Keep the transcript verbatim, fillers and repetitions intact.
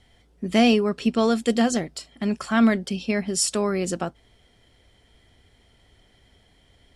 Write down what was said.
They were people of the desert, and clamored to hear his stories about